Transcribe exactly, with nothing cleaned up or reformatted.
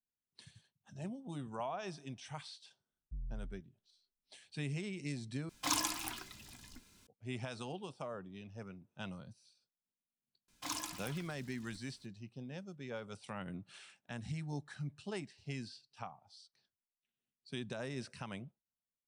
And then will we rise in trust and obedience. See, he is doing, he has all authority in heaven and earth. Though he may be resisted, he can never be overthrown, and he will complete his task. So your day is coming